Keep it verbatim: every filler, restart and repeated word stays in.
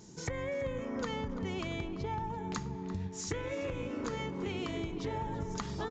Sing with the angels, sing with the angels.